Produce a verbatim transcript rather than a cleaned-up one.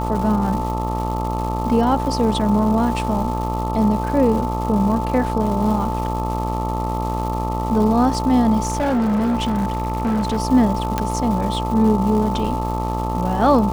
foregone. The officers are more watchful, and the crew go more carefully aloft. The lost man is seldom mentioned and is dismissed with the singer's rude eulogy. "Well,